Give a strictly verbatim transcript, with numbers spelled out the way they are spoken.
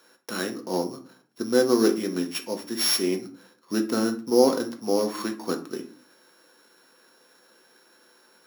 time on, the memory image of this scene returned more and more frequently.